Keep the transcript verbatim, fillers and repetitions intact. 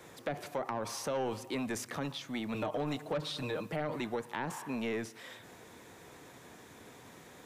respect for ourselves in this country when the only question apparently worth asking is,